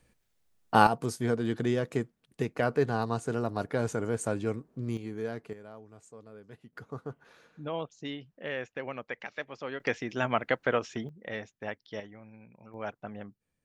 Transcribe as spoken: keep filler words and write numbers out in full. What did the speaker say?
Ah, pues fíjate, yo creía que Tecate nada más era la marca de cerveza. Yo ni idea que era una zona de México. No, sí, este, bueno, Tecate, pues obvio que sí es la marca, pero sí, este, aquí hay un, un lugar también